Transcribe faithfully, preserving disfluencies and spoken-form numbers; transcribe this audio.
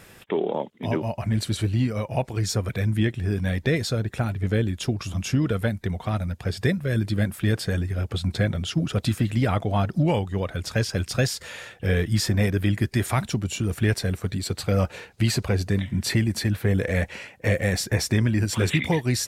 stå om endnu. Og, og, og Niels, hvis vi lige opridser, hvordan virkeligheden er i dag, så er det klart, at ved valget i to tusind og tyve, der vandt demokraterne præsidentvalget, de vandt flertallet i repræsentanternes hus, og de fik lige akkurat uafgjort halvtreds halvtreds øh, i senatet, hvilket de facto betyder flertal, fordi så træder vicepræsidenten til i tilfælde af, af, af, af stemmelighed. Så lad os lige prøve at ridse